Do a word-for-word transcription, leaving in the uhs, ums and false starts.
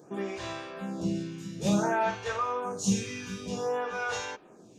me. Why don't you ever